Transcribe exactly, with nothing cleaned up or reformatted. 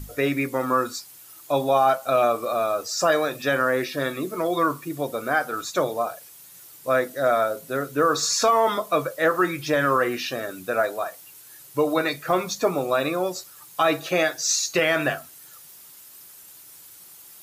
baby boomers, a lot of uh, silent generation, even older people than that that are still alive. Like, uh, there, there are some of every generation that I like. But when it comes to millennials, I can't stand them.